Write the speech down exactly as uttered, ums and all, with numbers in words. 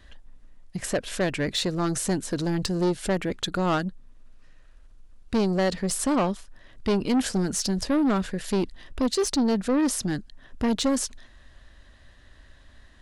Except Frederick, she long since had learned to leave Frederick to God. Being led herself, being influenced and thrown off her feet by just an advertisement, by just